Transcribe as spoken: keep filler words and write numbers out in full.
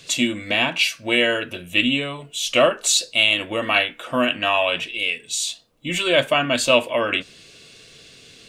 to match where the video starts and where my current knowledge is. Usually I find myself already